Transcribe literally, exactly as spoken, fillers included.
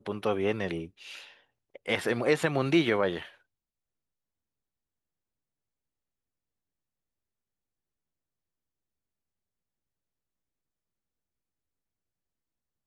punto bien el ese, ese mundillo, vaya.